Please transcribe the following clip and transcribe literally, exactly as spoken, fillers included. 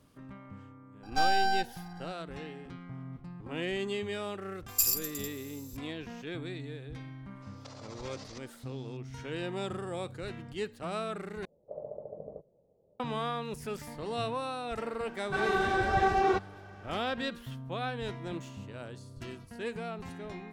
Мы не старые, мы не мертвые, не живые. Вот мы слушаем рок от гитары, романсы, слова роковые о беспамятном счастье цыганском.